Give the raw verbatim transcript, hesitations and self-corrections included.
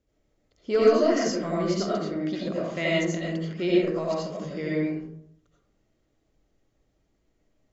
He also has promised not to repeat the offence and to pay the cost of the hearing.